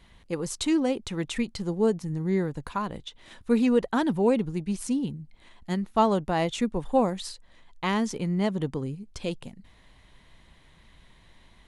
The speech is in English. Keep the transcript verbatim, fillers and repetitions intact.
It was too late to retreat to the woods in the rear of the cottage, for he would unavoidably be seen, and, followed by a troop of horse, as inevitably taken.